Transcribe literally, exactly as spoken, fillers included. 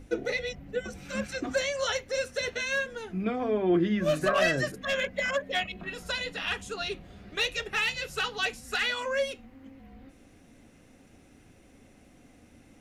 The baby do such a thing like this to him! No, he's well, dead. So is this favorite character and he decided to actually make him hang himself like Sayori?